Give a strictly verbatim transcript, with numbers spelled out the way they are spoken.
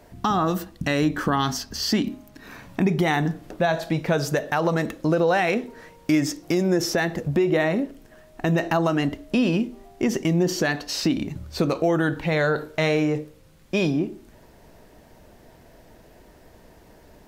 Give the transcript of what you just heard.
of A cross C. And again, that's because the element little a is in the set big A, and the element E is in the set C. So the ordered pair A, E